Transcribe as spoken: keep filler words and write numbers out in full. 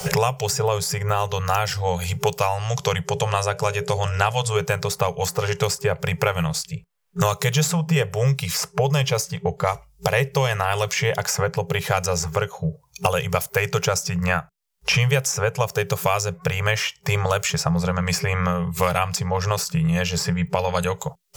tla posielajú signál do nášho hypotalmu, ktorý potom na základe toho navodzuje tento stav ostražitosti a pripravenosti. No a keďže sú tie bunky v spodnej časti oka, preto je najlepšie, ak svetlo prichádza z vrchu, ale iba v tejto časti dňa. Čím viac svetla v tejto fáze príjmeš, tým lepšie, samozrejme myslím v rámci možností, nie že si vypalovať oko.